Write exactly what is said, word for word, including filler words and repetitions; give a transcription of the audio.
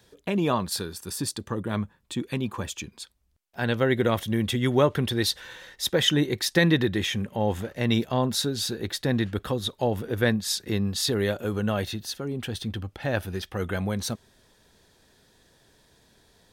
any answers, the sister programme, to any questions. And a very good afternoon to you. Welcome to this specially extended edition of Any Answers, extended because of events in Syria overnight. It's very interesting to prepare for this programme when some